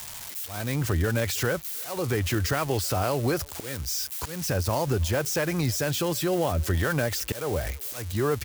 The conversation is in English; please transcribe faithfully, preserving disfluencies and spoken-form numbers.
Planning for your next trip? Elevate your travel style with Quince. Quince has all the jet-setting essentials you'll want for your next getaway, like European